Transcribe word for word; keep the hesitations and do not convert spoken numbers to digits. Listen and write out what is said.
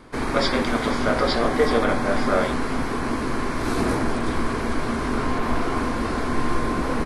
もし元気のとスタート車のページをご覧ください。